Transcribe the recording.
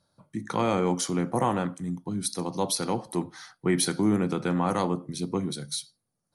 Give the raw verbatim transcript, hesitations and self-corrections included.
Pika aja jooksul ei parane ning põhjustavad lapsele ohtu, võib see kujuneda tema äravõtmise põhjuseks.